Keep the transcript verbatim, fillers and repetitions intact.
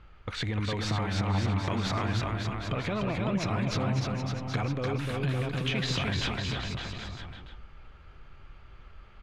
Looks to get them both sides. Both sides. But I kind of want one side, so got them both and got the chase side.